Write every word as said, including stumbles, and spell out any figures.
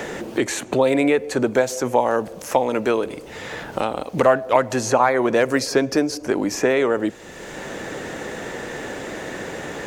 explaining it to the best of our fallen ability. Uh, but our, our desire with every sentence that we say or every